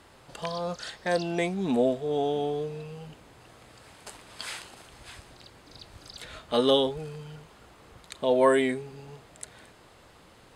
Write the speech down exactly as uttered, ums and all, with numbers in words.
怕人凝望 Hello, how are you?